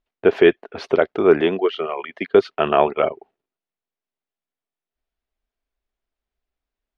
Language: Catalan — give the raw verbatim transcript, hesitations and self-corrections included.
De fet, es tracta de llengües analítiques en alt grau.